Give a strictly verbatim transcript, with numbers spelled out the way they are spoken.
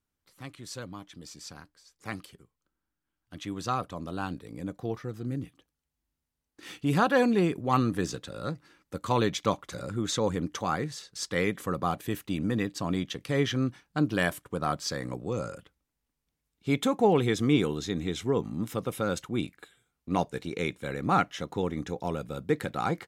"Thank you so much, Missus Sachs, thank you." And she was out on the landing in a quarter of a minute. He had only one visitor, the college doctor, who saw him twice, stayed for about fifteen minutes on each occasion, and left without saying a word. He took all his meals in his room for the first week. Not that he ate very much, according to Oliver Bickerdike,